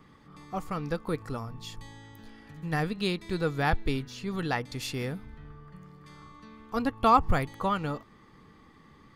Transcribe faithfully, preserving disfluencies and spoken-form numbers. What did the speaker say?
or from the quick launch. Navigate to the web page you would like to share. On the top right corner